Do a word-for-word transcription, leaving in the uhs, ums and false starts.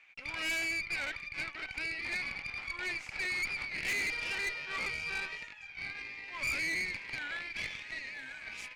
Drain activity increasing aging process. Why